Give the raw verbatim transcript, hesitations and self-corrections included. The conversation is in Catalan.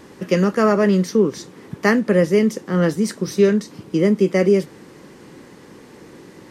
perquè no acabava en insults, tan presents en les discussions identitàries